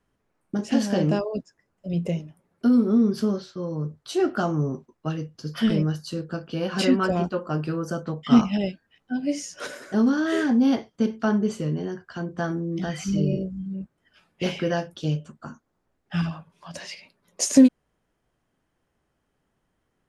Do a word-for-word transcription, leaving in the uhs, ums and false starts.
まあサ確かに、ラダを作ってみたいな。うんうん、そうそう。中華も割とはい。作ります。中華系、春中華。巻きとか餃子とか。はいはい。あ、美味しそう。あ、まあね、鉄板ですよね。なんか簡単だへし、え。焼くだけとか。ああ、ま、確かに。包み